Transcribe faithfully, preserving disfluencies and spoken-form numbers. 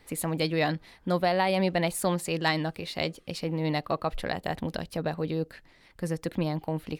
hiszem, hogy egy olyan novellája, amiben egy szomszédlánynak és egy, és egy nőnek a kapcsolatát mutatja be, hogy ők közöttük milyen konfliktus